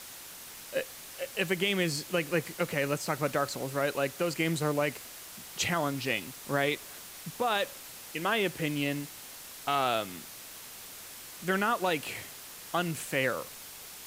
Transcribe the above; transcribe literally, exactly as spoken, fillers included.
if a game is like like okay, let's talk about Dark Souls, right? Like those games are like challenging, right? But in my opinion, um, they're not like unfair.